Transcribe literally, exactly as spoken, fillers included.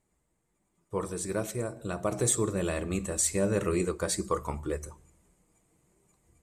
Por desgracia, la parte sur de la ermita se ha derruido casi por completo.